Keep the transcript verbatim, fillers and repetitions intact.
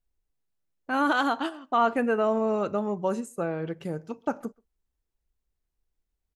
아, 아, 근데 너무, 너무 멋있어요. 이렇게 뚝딱뚝딱.